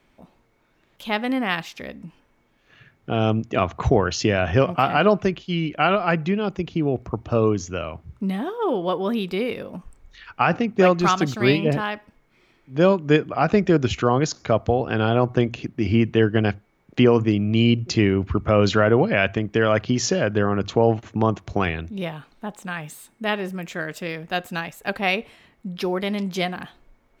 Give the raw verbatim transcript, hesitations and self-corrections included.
Kevin and Astrid. Um, of course, yeah. He'll. Okay. I, I don't think he. I. I do not think he will propose, though. No. What will he do? I think they'll like just promise agree. Ring type? They'll. They, I think they're the strongest couple, and I don't think he. They're gonna feel the need to propose right away. I think they're like he said. They're on a twelve month plan. Yeah, that's nice. That is mature too. That's nice. Okay, Jordan and Jenna.